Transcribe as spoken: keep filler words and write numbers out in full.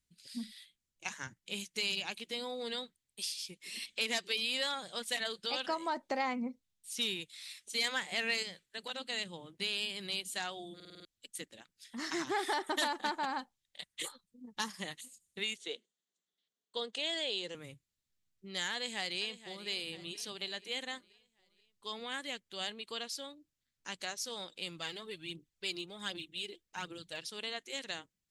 Ajá, este, aquí tengo uno. El apellido, o sea, el Es autor, como extraño. sí, se llama, R- recuerdo que dejó, de Nesa, un, etcétera. Ajá, ajá. Dice, ¿con qué he de irme? Nada dejaré en pos de mí sobre la tierra. ¿Cómo ha de actuar mi corazón? ¿Acaso en vano vivi- venimos a vivir, a brotar sobre la tierra?